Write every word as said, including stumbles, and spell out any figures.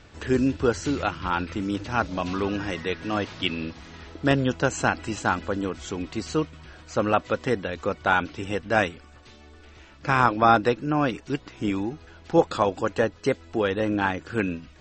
ทุนเพื่อซื้ออาหารที่มีธาตุบำรุงให้เด็กน้อยกินแม่นยุทธศาสตร์ที่สร้างประโยชน์สูงที่สุดสำหรับประเทศใดก็ตามที่เฮ็ดได้ถ้าหากว่าเด็กน้อยอึดหิวพวกเขาก็จะเจ็บป่วยได้ง่ายขึ้น